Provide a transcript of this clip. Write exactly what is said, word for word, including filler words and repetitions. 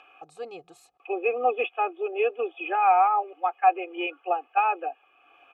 Estados Unidos. Inclusive, nos Estados Unidos já há uma academia implantada